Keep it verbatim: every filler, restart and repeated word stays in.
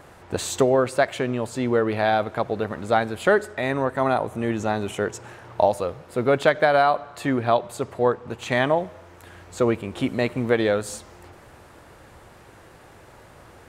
the store section, you'll see where we have a couple different designs of shirts, and we're coming out with new designs of shirts also. So go check that out to help support the channel so we can keep making videos.